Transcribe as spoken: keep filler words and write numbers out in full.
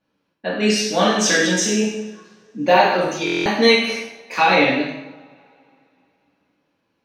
At least one insurgency, that of the ethnic Kayan,